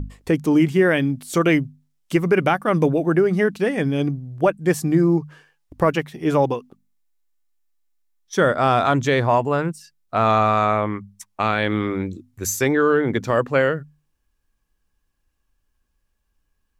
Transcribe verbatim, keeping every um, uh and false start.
take the lead here and sort of give a bit of background about what we're doing here today and then what this new project is all about. Sure. Uh, I'm Jay Hovland. Um, I'm the singer and guitar player